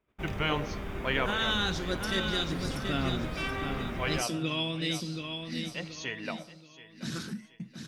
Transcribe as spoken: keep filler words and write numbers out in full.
Burns, regarde. Ah, je vois très bien de qui tu parles. Avec son grand nez, son grand nez. Excellent.